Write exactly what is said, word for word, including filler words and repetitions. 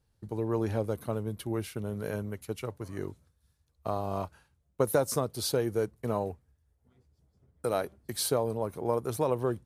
people to really have that kind of intuition and, and catch up with you. Uh, but that's not to say that, you know, that I excel in like a lot of, there's a lot of very